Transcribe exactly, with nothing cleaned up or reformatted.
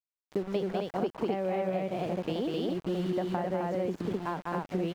to make a quick error and be the father is picking up a drink